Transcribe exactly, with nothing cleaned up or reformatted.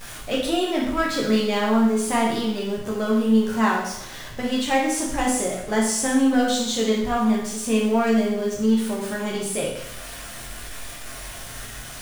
It came importantly now on this sad evening with the low-hanging clouds, but he tried to suppress it, lest some emotion should impel him to say more than was needful for Hetty's sake.